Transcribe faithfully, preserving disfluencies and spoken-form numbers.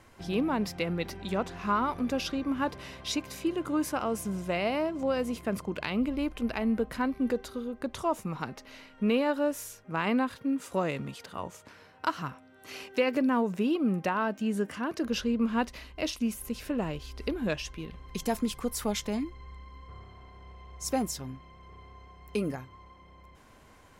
Jemand, der mit J H unterschrieben hat, schickt viele Grüße aus Vä, wo er sich ganz gut eingelebt und einen Bekannten getr- getroffen hat. Näheres, Weihnachten, freue mich drauf. Aha. Wer genau wem da diese Karte geschrieben hat, erschließt sich vielleicht im Hörspiel. Ich darf mich kurz vorstellen? Svensson. Inga.